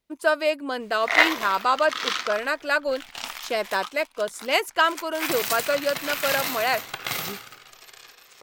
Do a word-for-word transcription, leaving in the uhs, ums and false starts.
तुमचो वेग मंदावपी ह्या बाबत उपकरणाक लागून शेतांतलें कसलेंच काम करून घेवपाचो यत्न करप म्हळ्यार